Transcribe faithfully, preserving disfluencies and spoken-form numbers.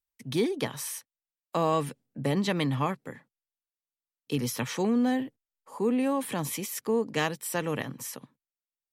Gigas av Benjamin Harper. Illustrationer Julio Francisco Garza Lorenzo.